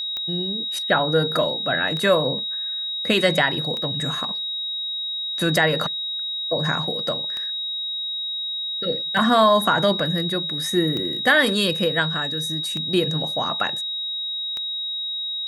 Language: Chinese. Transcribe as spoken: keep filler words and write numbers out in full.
嗯，小的狗本来就可以在家里活动就好，就家里的空够它活动。对，然后法斗本身就不是，当然你也可以让它就是去练什么滑板，